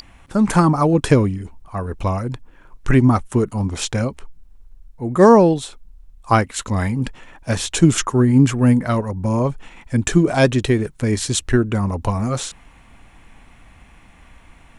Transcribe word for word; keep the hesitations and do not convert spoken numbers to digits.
"Sometime I will tell you," I replied, putting my foot on the step. "Oh, girls!" I exclaimed, as two screams rang out above and two agitated faces peered down upon us.